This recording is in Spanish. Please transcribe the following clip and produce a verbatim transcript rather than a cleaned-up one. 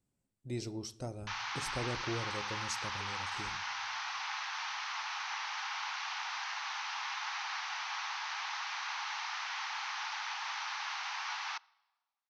Disgustada, está de acuerdo con esta valoración.